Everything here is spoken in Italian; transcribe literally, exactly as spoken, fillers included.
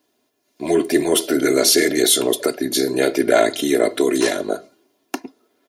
Molti mostri della serie sono stati disegnati da Akira Toriyama.